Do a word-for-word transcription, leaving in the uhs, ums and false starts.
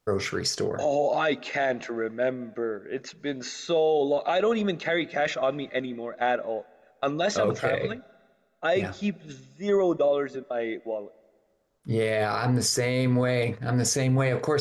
grocery store? Oh, I can't remember. It's been so long. I don't even carry cash on me anymore at all. Unless I'm okay. traveling, I yeah. keep zero dollars in my wallet. Yeah, I'm the same way. I'm the same way. Of course,